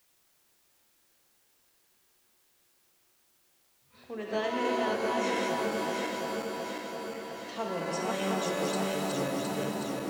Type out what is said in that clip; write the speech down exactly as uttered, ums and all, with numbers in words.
これ大変だね。多分さん、よんじゅっぷん。